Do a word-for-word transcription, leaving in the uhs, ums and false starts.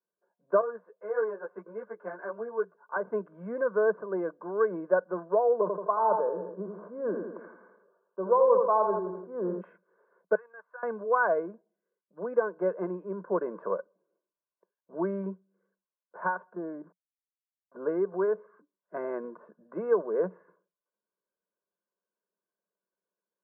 those areas are significant, and we would, I think, universally agree that the role of fathers is huge. The role of fathers is huge, but in the same way, we don't get any input into it. We have to live with and deal with